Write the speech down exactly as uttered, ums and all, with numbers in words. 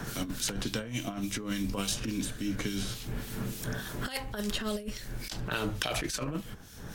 Um, so today I'm joined by student speakers. Hi, I'm Charlie. I'm Patrick Sullivan.